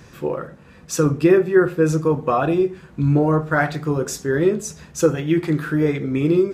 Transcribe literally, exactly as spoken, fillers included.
for. So give your physical body more practical experience so that you can create meaning